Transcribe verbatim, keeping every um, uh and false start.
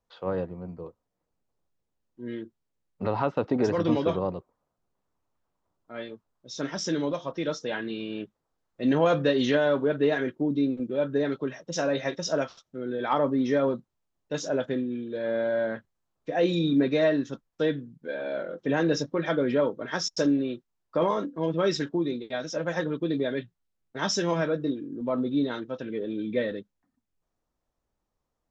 شويه اليومين دول. امم لو حاسه بتيجي بس برضو ريسيتوشن الموضوع، غلط. ايوه بس انا حاسس ان الموضوع خطير اصلا يعني، ان هو يبدا يجاوب ويبدا يعمل كودينج ويبدا يعمل كل حاجه، تسال اي حاجه، تساله في العربي يجاوب، تساله في ال- في اي مجال، في الطب، آه، في الهندسه، في كل حاجه بيجاوب. انا حاسس ان كمان هو متميز في الكودينج، يعني تساله في اي حاجه في الكودينج بيعملها. انا حاسس ان هو هيبدل المبرمجين يعني الفتره الج- الجايه دي.